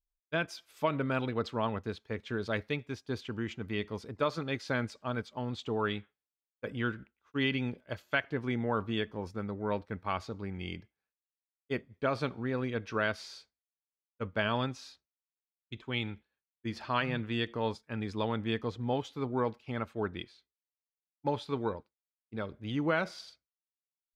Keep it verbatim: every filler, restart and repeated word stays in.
That's fundamentally what's wrong with this picture is I think this distribution of vehicles, it doesn't make sense on its own story that you're creating effectively more vehicles than the world can possibly need. It doesn't really address the balance between these high-end vehicles and these low-end vehicles. Most of the world can't afford these. Most of the world. You know, the U S,